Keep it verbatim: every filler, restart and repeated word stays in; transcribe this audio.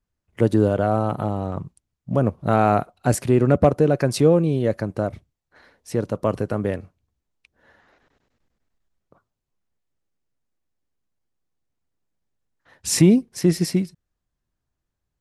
lo ayudara a, bueno, a, a escribir una parte de la canción y a cantar cierta parte también. Sí, sí, sí, sí.